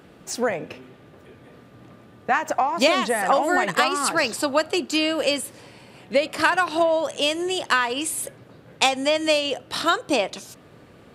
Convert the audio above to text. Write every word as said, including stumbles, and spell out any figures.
rink. That's awesome, yes, Jen. over oh an gosh. ice rink. So what they do is they cut a hole in the ice and then they pump it